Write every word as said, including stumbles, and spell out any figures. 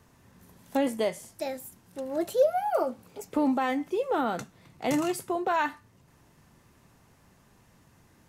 What is this? This Timon. It's Pumbaa and Timon. And who is Pumbaa?